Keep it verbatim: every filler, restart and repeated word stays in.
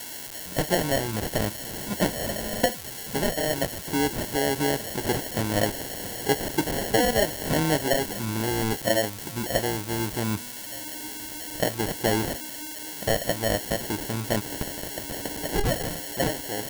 أتمنى مثلا مثلا مثلا مثلا من نفعل من الأرزوزن الرسائل أنا أساسا